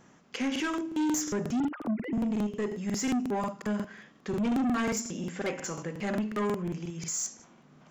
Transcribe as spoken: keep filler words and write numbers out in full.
Casualties were decontaminated using water to minimize the effects of the chemical release.